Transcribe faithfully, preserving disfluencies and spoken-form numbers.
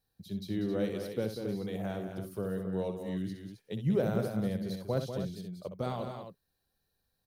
Too, right? Especially when they have differing worldviews. And you asked Mantis questions about